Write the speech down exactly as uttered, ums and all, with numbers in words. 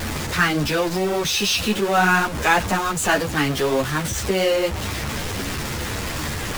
پنجاه و شش کیلو هم، قدم هم صد و پنجاه و هفت.